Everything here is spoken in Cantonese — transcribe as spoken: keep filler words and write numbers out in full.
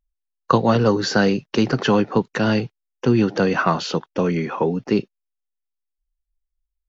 各位老細記得再仆街都要對下屬待遇好啲